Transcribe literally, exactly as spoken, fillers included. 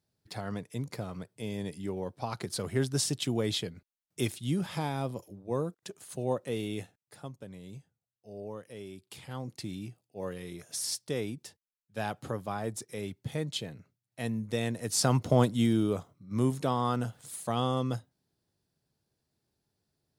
retirement income in your pocket. So here's the situation. If you have worked for a company or a county or a state that provides a pension, and then at some point you moved on from